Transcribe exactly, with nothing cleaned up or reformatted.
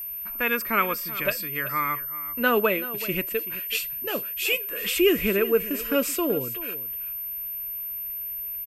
That is kind of what's suggested that, here, huh? No, wait, no, she wait, hits it. She hits she, it. No, she she hit it with his, her sword.